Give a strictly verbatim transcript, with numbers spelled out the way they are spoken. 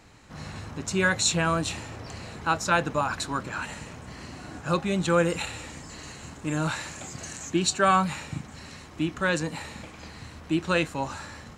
the T R X Challenge outside the box workout. I hope you enjoyed it. You know, be strong, be present, be playful.